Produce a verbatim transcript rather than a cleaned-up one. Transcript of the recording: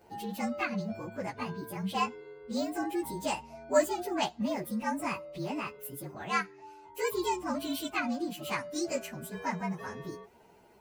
支撑大明国库的半壁江山。明宗朱祁镇，我劝诸位没有金刚钻，别揽此些活啊！朱祁镇同志是大明历史上第一个宠信宦官的皇帝。